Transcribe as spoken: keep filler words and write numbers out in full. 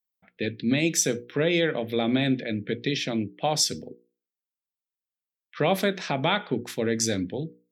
that makes a prayer of lament and petition possible. Prophet Habakkuk, for example,